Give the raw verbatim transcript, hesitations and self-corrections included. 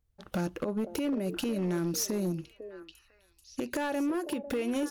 pat obi timme ki i nam cen i kare ma kipenye